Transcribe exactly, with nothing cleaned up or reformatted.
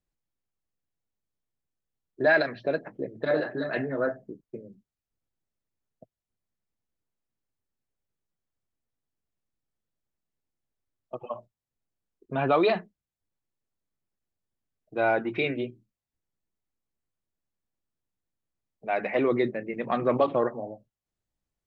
لا لا مش ثلاث افلام، ثلاث افلام قديمه بس في السينما. اه اسمها زاويه. ده دي فين دي؟ لا دي حلوه جدا دي، نبقى نظبطها ونروح مع بعض.